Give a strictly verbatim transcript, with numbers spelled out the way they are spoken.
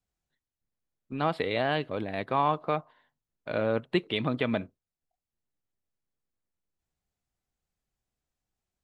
nó sẽ gọi là có có ờ, tiết kiệm hơn cho mình.